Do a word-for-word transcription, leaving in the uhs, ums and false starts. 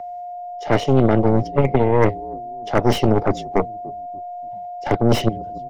자신이 만드는 세계에 자부심을 가지고 자긍심을 가지고